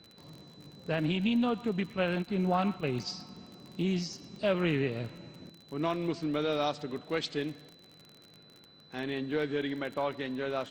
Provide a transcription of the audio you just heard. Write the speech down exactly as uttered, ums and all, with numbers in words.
then he need not to be present in one place. He is everywhere. For non-Muslim brothers asked a good question, and he enjoyed hearing my talk. He enjoyed asking